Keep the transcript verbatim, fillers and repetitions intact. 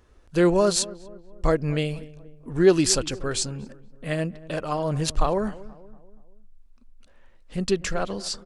There was, pardon me, really such a person, and at all in his power? Hinted Traddles.